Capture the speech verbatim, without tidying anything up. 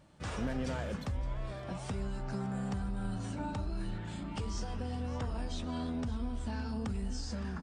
Man United. I feel it coming out my throat. Guess I better wash my mouth out with some